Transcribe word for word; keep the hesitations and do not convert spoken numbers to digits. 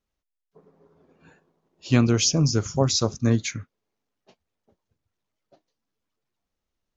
He understands the force of nature.